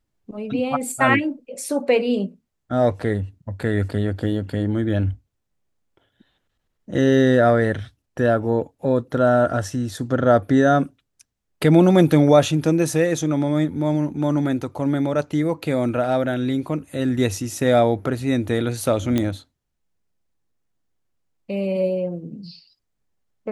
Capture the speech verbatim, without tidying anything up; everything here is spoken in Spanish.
Muy bien, Mal. Saint-Exupéry. Ah, ok, ok, ok, ok, ok, muy bien. Eh, a ver, te hago otra así súper rápida. ¿Qué monumento en Washington, D C es un momen- mon- monumento conmemorativo que honra a Abraham Lincoln, el dieciséisavo presidente de los Estados Unidos? Eh,